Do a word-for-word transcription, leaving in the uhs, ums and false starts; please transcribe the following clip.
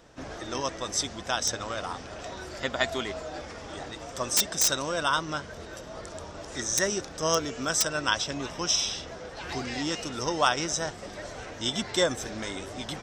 اللي هو التنسيق بتاع الثانويه العامه. تحب حضرتك تقول ايه؟ يعني تنسيق الثانويه العامه، ازاي الطالب مثلا عشان يخش كليته اللي هو عايزها يجيب كام في المية؟ يجيب